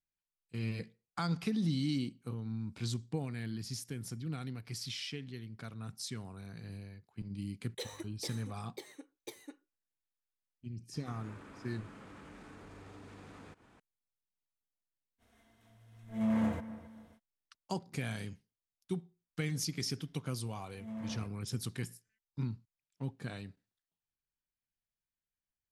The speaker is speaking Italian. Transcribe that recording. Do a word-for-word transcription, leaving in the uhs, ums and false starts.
E anche lì um, presuppone l'esistenza di un'anima che si sceglie l'incarnazione, eh, quindi che poi se ne va iniziale, sì. Ok, tu pensi che sia tutto casuale, diciamo, nel senso che... Mm, ok.